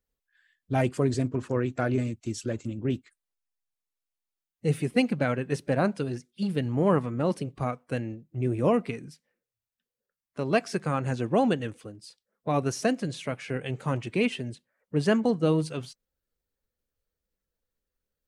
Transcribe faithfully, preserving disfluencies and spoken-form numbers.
Like, for example, for Italian, it is Latin and Greek. If you think about it, Esperanto is even more of a melting pot than New York is. The lexicon has a Roman influence, while the sentence structure and conjugations resemble those of